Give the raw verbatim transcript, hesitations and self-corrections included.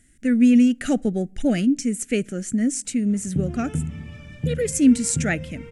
The really culpable point, his faithlessness to Missus Wilcox, never seemed to strike him.